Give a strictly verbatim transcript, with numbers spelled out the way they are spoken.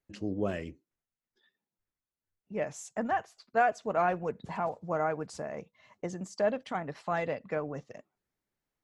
way. Yes, and that's that's what I would how what I would say is instead of trying to fight it, go with it.